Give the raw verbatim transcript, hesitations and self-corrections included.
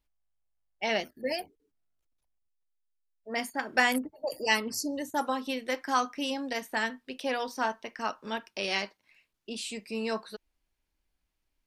Evet ve mesela bence de yani şimdi sabah yedide kalkayım desen bir kere o saatte kalkmak eğer iş yükün yoksa